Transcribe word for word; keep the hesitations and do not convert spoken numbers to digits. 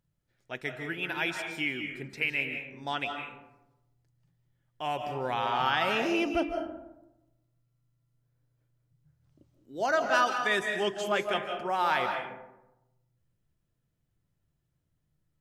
Like a green ice cube containing money. A bribe? What about this looks like a bribe?